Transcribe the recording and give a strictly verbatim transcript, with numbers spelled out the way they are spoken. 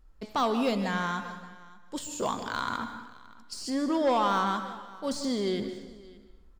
抱怨啊、不爽啊、失落啊，或是